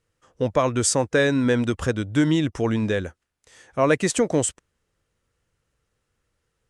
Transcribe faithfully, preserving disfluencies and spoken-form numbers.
On parle de centaines, même de près de deux mille pour l'une d'elles. Alors la question qu'on se